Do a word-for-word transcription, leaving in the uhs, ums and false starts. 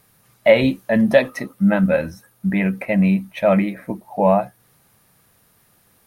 A. Inducted members: Bill Kenny, Charlie Fuqua.